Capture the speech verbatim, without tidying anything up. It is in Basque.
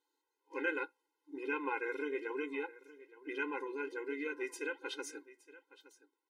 Honela, Miramar errege jauregia, Miramar udal jauregia deitzera pasatzen.